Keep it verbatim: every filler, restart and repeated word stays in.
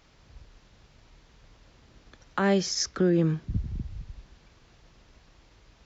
ice scream